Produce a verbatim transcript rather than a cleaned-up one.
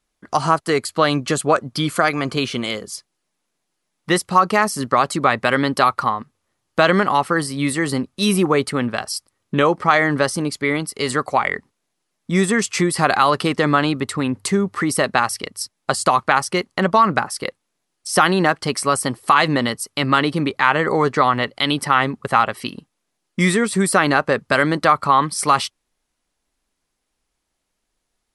I'll have to explain just what defragmentation is. This podcast is brought to you by Betterment dot com. Betterment offers users an easy way to invest. No prior investing experience is required. Users choose how to allocate their money between two preset baskets, a stock basket and a bond basket. Signing up takes less than five minutes and money can be added or withdrawn at any time without a fee. Users who sign up at Betterment dot com slash